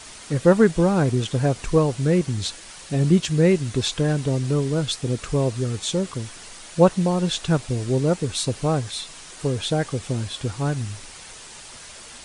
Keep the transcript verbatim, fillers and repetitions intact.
If every bride is to have twelve maidens, and each maiden to stand on no less than a twelve-yard circle, what modest temple will ever suffice for a sacrifice to Hymen?